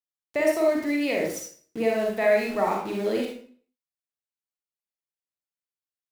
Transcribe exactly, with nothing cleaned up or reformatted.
Fast forward three years. We have a very rocky relationship.